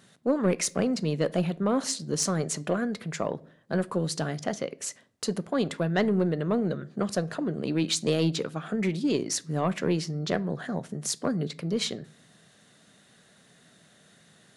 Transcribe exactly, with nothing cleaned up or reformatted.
Wilmer explained to me that they had mastered the science of gland control, and of course dietetics, to the point where men and women among them not uncommonly reached the age of a hundred years with arteries and general health in splendid condition.